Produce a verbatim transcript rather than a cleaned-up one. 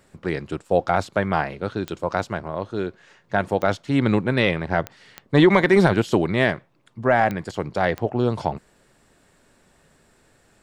เปลี่ยนจุดโฟกัสไปใหม่ก็คือจุดโฟกัสใหม่ของเราก็คือการโฟกัสที่มนุษย์นั่นเองนะครับในยุค Marketing สามจุดศูนย์ เนี่ยแบรนด์เนี่ยจะสนใจพวกเรื่องของ